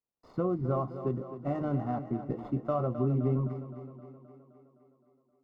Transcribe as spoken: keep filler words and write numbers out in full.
so exhausted and unhappy that she thought of leaving